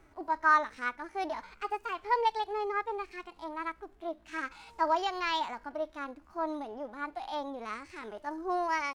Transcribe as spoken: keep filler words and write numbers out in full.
อุปกรณ์เหรอคะก็คือเดี๋ยวอาจจะจ่ายเพิ่มเล็กๆน้อยๆเป็นราคากันเองน่ารักกรุบกริบค่ะแต่ว่ายังไงเราก็บริการทุกคนเหมือนอยู่บ้านตัวเองอยู่แล้วค่ะไม่ต้องห่วง